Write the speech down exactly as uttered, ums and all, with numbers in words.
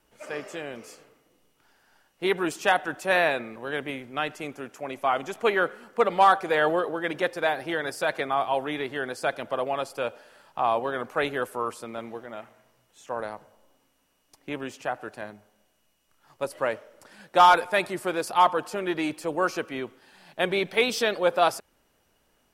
Stay tuned. Hebrews chapter ten, we're going to be nineteen through twenty-five. Just put your put a mark there. We're, we're going to get to that here in a second. I'll, I'll read it here in a second, but I want us to, uh, we're going to pray here first, and then we're going to start out. Hebrews chapter ten. Let's pray. God, thank you for this opportunity to worship you and be patient with us.